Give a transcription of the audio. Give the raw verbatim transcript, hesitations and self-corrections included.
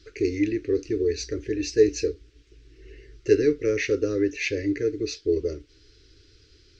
v Keili proti vojskam Filistejcev. Tedaj vpraša David še enkrat Gospoda: